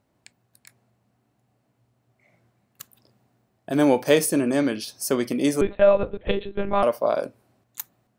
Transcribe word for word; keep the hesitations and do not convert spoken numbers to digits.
And then we'll paste in an image so we can easily tell that the page has been modified.